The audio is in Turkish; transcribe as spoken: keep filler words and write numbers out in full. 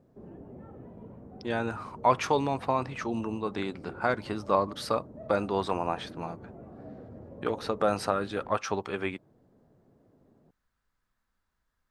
Yani aç olmam falan hiç umurumda değildi. Herkes dağılırsa ben de o zaman açtım abi. Yoksa ben sadece aç olup eve